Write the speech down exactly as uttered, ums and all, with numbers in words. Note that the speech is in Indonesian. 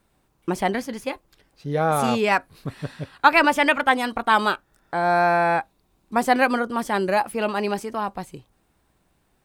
Mas Chandra sudah siap? Siap. Siap. Oke, Mas Chandra, pertanyaan pertama. Uh, Mas Chandra, menurut Mas Chandra, film animasi itu apa sih?